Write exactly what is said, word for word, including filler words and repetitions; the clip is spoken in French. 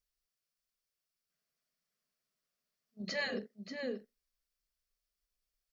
Deux, deux.